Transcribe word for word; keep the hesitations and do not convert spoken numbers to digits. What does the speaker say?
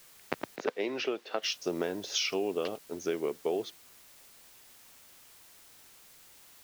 The angel touched the man's shoulder, and they were both